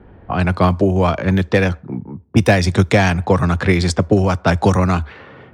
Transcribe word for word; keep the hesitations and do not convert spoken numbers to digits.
ainakaan puhua, en nyt tiedä pitäisikö koronakriisistä puhua tai korona